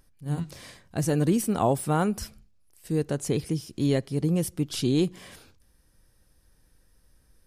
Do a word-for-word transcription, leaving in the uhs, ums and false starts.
Ja? Also ein Riesenaufwand für tatsächlich eher geringes Budget.